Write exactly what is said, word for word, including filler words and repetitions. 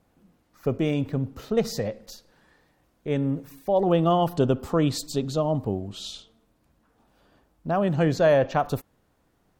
for being complicit in following after the priest's examples. Now in Hosea chapter